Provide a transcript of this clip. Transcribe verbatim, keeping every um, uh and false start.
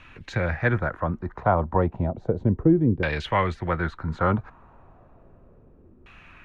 uh, ahead of that front, the cloud breaking up. So it's an improving day as far as the weather is concerned.